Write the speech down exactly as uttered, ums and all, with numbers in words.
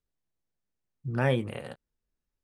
ないね。